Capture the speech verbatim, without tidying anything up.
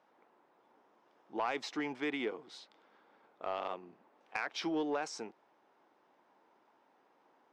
live streamed videos, um, actual lessons.